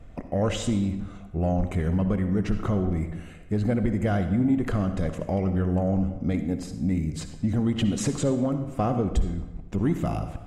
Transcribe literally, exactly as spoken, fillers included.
R C Lawn Care. My buddy Richard Coley is going to be the guy you need to contact for all of your lawn maintenance needs. You can reach him at six oh one, five oh two, three five